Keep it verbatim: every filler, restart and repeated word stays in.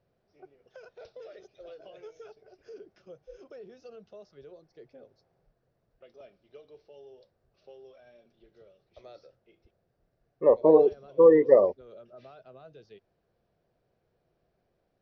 Wait, who's on imposter? We don't want to get killed. Right, Glenn, you gotta go follow follow um your girl. Amanda. eighteen. No, follow, follow your girl. No, Am Am Amanda's eight.